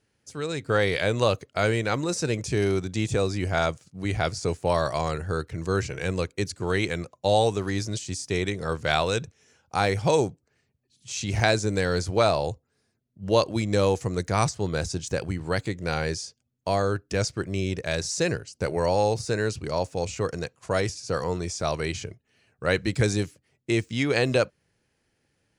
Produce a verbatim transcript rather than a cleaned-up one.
It's really great. And look, I mean, I'm listening to the details you have, we have so far on her conversion. And look, it's great. And all the reasons she's stating are valid. I hope she has in there as well what we know from the gospel message, that we recognize our desperate need as sinners, that we're all sinners, we all fall short, and that Christ is our only salvation, right? Because if if you end up